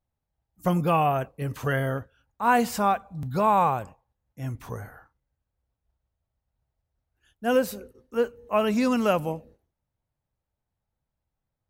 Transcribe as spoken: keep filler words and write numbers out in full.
from God in prayer. I sought God in prayer. Now, let's, let, on a human level,